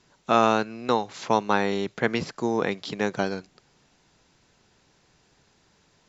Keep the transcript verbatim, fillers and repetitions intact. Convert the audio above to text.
Uh, no, from my primary school and kindergarten.